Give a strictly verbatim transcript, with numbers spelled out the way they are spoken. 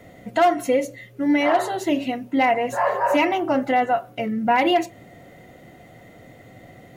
Entonces, numerosos ejemplares se han encontrado en varias